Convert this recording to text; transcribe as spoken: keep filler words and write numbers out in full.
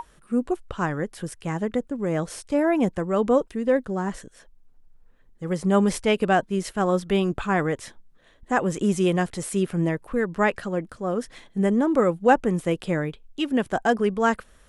A group of pirates was gathered at the rail, staring at the rowboat through their glasses. There was no mistake about these fellows being pirates. That was easy enough to see from their queer bright-colored clothes and the number of weapons they carried, even if the ugly black